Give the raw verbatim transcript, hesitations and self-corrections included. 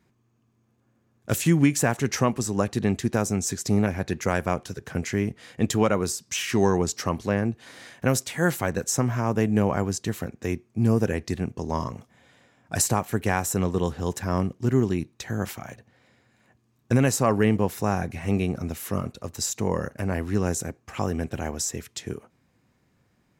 A few weeks after Trump was elected in two thousand sixteen, I had to drive out to the country, into what I was sure was Trump land, and I was terrified that somehow they'd know I was different. They'd know that I didn't belong. I stopped for gas in a little hill town, literally terrified. And then I saw a rainbow flag hanging on the front of the store, and I realized I probably meant that I was safe too.